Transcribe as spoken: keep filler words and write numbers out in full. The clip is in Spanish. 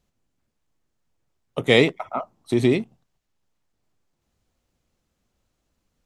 Ok, ajá, sí, sí.